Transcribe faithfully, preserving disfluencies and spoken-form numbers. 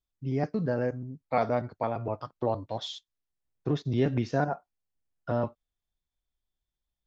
dia tuh dalam keadaan kepala botak pelontos, terus dia bisa uh,